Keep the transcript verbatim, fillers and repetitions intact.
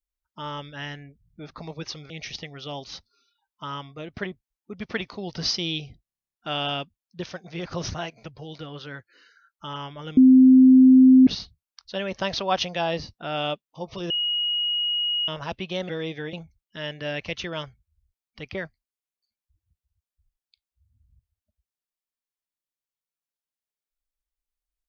um, and we've come up with some interesting results. Um, but it pretty would be pretty cool to see uh, different vehicles like the bulldozer. Um, so anyway, thanks for watching, guys. Uh, hopefully, um, happy game, very very, and uh, catch you around. Take care.